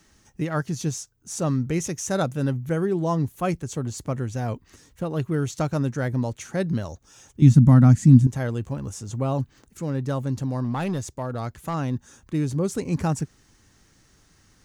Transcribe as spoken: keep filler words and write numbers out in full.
The arc is just some basic setup, then a very long fight that sort of sputters out. Felt like we were stuck on the Dragon Ball treadmill. The use of Bardock seems entirely pointless as well. If you want to delve into more minus Bardock, fine, but he was mostly inconsequential.